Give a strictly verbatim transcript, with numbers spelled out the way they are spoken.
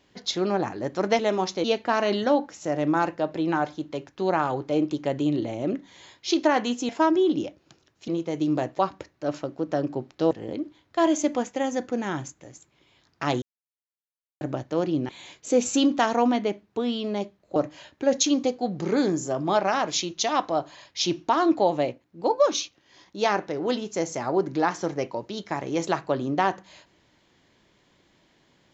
unul alături de lemoște. Fiecare loc se remarcă prin arhitectura autentică din lemn și tradiții familie, finite din bătoaptă făcută în cuptori, care se păstrează până astăzi. Aici, sărbătorii, se simt arome de pâine, cor, plăcinte cu brânză, mărar și ceapă și pancove, gogoși, iar pe ulițe se aud glasuri de copii care ies la colindat.